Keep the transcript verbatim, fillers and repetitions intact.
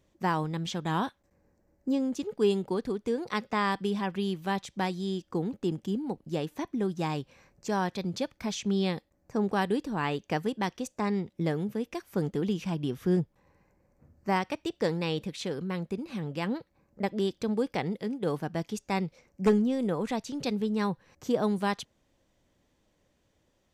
vào năm sau đó. Nhưng chính quyền của Thủ tướng Atal Bihari Vajpayee cũng tìm kiếm một giải pháp lâu dài cho tranh chấp Kashmir thông qua đối thoại cả với Pakistan lẫn với các phần tử ly khai địa phương. Và cách tiếp cận này thực sự mang tính hàn gắn, đặc biệt trong bối cảnh Ấn Độ và Pakistan gần như nổ ra chiến tranh với nhau khi ông Vajpayee